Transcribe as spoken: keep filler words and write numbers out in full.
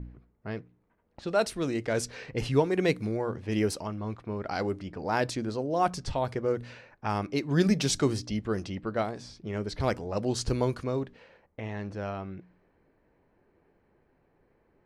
right? So that's really it, guys. If you want me to make more videos on monk mode, I would be glad to. There's a lot to talk about. Um, it really just goes deeper and deeper, guys. You know, there's kind of like levels to monk mode. And um,